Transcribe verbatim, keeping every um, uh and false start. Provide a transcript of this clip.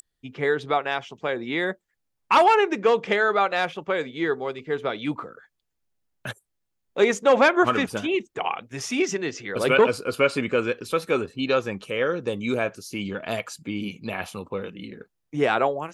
he cares about National Player of the Year. I want him to go care about National Player of the Year more than he cares about euchre. Like, it's November fifteenth, dog. The season is here. Like, especially, go... especially because especially because if he doesn't care, then you have to see your ex be National Player of the Year. Yeah, I don't want to